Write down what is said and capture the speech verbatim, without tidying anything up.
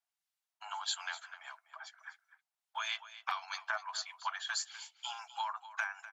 no es una enfermedad ocupacional. Puede aumentarlo, sí, por eso es importante